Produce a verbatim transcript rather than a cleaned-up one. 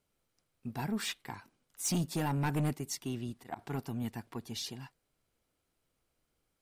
Baruška cítila magnetický vítr a proto mě tak potěšila.